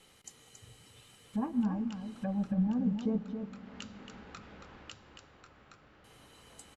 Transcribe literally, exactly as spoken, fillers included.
That night, there was another jet jet.